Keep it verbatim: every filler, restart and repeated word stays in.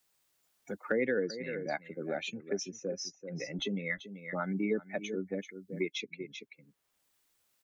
The crater is named after the Russian physicist and engineer Vladimir Petrovich Vychkin.